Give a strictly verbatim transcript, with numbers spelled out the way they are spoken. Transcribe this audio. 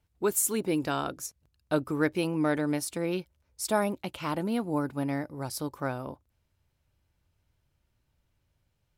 with Sleeping Dogs, a gripping murder mystery starring Academy Award winner Russell Crowe.